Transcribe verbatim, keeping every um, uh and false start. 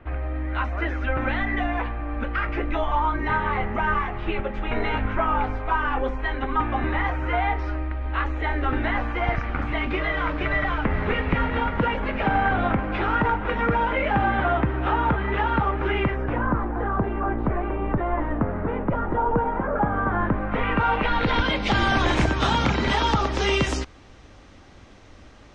I still surrender, but I could go all night. Right here between that crossfire, we'll send them up a message. I send a message, say give it up, give it up. We've got no place to go, caught up in the rodeo. Oh no, please God, tell me we're dreaming. We've got nowhere to run, they've all got loaded guns. Oh no, please.